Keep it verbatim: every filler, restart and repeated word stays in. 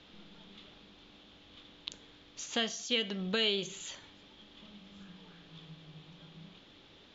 сосед бэйс